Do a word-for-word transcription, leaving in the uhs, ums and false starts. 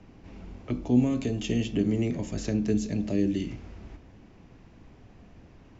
A comma can change the meaning of A sentence entirely